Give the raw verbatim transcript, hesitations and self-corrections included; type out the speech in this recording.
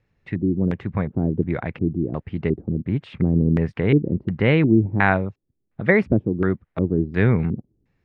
to the one oh two point five W I K D L P Daytona Beach. My name is Gabe, and today we have a very special group over Zoom.